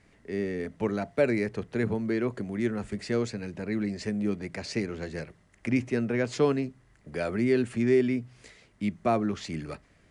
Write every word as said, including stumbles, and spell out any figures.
eh, por la pérdida de estos tres bomberos que murieron asfixiados en el terrible incendio de Caseros ayer. Cristian Regazzoni, Gabriel Fideli y Pablo Silva.